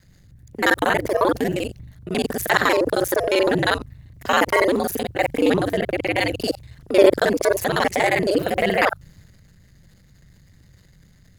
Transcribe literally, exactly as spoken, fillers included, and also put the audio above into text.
నా మాట అవుతుంది. మీకు సహాయం కోసం మేమున్నాం. ఖాతాలు మూసిన ప్రక్రియ మొదలు పెట్టడానికి మీరు కొంచెం సమాచారాన్ని ఇవ్వగలరా?